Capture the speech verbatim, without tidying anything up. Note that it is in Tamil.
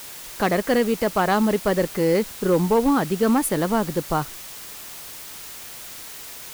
கடற்கரை வீட்டை பராமரிப்பதற்கு ரொம்பவும் அதிகமா செலவாகுதுப்பா.